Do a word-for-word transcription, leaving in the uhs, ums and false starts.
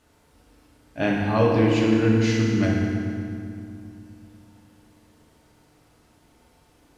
and how their children should marry.